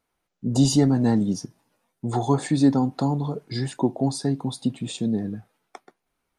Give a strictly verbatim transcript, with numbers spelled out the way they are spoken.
Dixième analyse: vous refusez d'entendre jusqu'au Conseil constitutionnel.